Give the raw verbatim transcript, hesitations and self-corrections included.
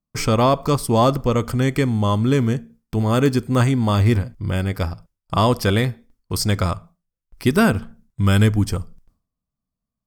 شراب کا سواد پرکھنے کے معاملے میں تمہارے جتنا ہی ماہر ہے، میں نے کہا۔ آؤ چلیں، اس نے کہا۔ کدھر؟ میں نے پوچھا۔